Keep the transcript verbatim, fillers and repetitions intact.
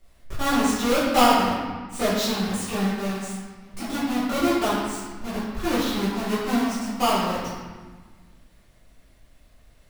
"Promise, Jake Barber," said she in a stern voice, "to give you good advice, and to punish you who refuse to follow it."